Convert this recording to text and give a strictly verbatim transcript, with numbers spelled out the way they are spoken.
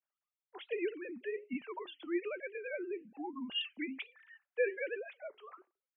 Posteriormente hizo construir la catedral de Qurus Peak cerca de la estatua.